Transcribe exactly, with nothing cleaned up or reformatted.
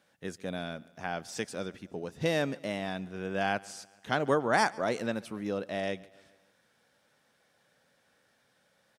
is going to have six other people with him, and that's kind of where we're at, right? And then it's revealed Egg